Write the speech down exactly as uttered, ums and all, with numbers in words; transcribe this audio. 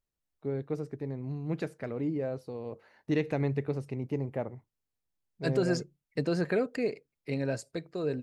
co- cosas que tienen muchas calorías o directamente cosas que ni tienen carne. Eh, Entonces, entonces creo que en el aspecto del